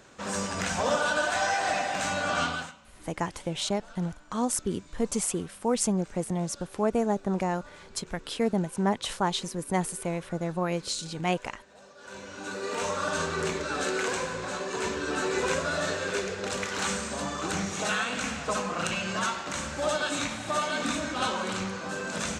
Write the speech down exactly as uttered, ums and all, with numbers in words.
They got to their ship and with all speed put to sea, forcing the prisoners before they let them go to procure them as much flesh as was necessary for their voyage to Jamaica.